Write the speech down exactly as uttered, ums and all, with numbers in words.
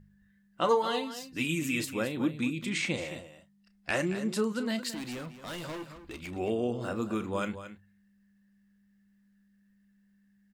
Otherwise, the easiest way would be to share. And until the next video, I hope that you all have a good one.